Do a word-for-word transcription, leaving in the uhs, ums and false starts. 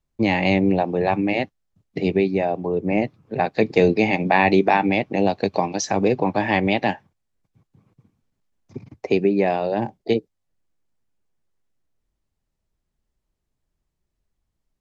Nhà em là mười lăm mét, thì bây giờ mười mét là cái trừ cái hàng ba đi ba mét nữa là cái còn có sau bếp còn có hai mét à. Thì bây giờ á cái